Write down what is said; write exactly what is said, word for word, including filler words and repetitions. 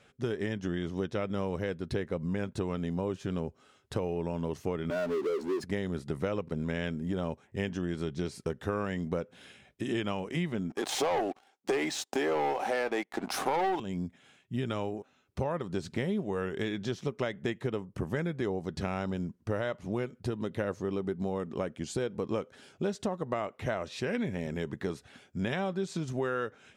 the injuries, which I know had to take a mental and emotional toll on those 49ers. As this game is developing, man, you know, injuries are just occurring. But, you know, even it's so, they still had a controlling, you know, part of this game where it just looked like they could have prevented the overtime and perhaps went to McCaffrey a little bit more, like you said. But look, let's talk about Kyle Shanahan here, because now this is where